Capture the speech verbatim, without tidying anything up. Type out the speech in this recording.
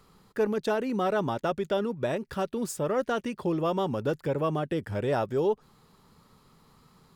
કર્મચારી મારા માતાપિતાનું બેંક ખાતું સરળતાથી ખોલવામાં મદદ કરવા માટે ઘરે આવ્યો